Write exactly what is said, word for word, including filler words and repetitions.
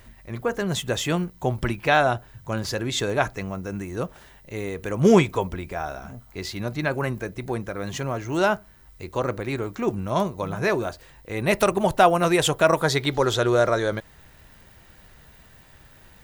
en el cual está en una situación complicada con el servicio de gas, tengo entendido, eh, pero muy complicada, que si no tiene algún inter- tipo de intervención o ayuda, eh, corre peligro el club, ¿no? Con las deudas. Eh, Néstor, ¿cómo está? Buenos días, Oscar Rojas y equipo, lo saluda de Radio M.